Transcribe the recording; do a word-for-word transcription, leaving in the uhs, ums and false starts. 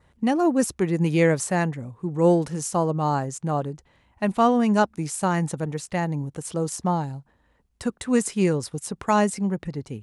Nello whispered in the ear of Sandro, who rolled his solemn eyes, nodded, and following up these signs of understanding with a slow smile, took to his heels with surprising rapidity.